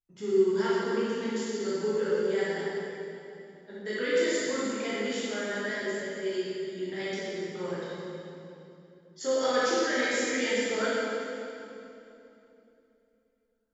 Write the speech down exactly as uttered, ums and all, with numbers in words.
to have commitment to the good of the other. And the greatest good we can wish for another is that they be united with God. So our children experience God